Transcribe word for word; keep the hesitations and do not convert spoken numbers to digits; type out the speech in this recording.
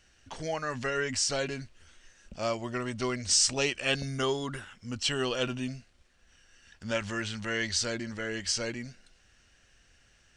corner, very excited. Uh, we're going to be doing Slate and Node material editing in that version. Very exciting, very exciting.